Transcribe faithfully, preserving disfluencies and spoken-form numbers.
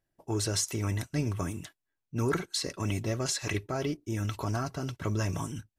uzas tiujn lingvojn nur se oni devas ripari iun konatan problemon.